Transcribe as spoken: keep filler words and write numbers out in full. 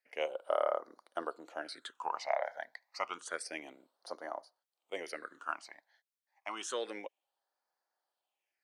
get um, Ember Concurrency to course out, I think. Acceptance testing and something else. I think it was Ember Concurrency. And we sold them